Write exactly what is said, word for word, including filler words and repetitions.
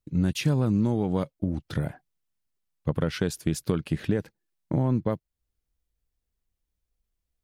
начало нового утра. По прошествии стольких лет он по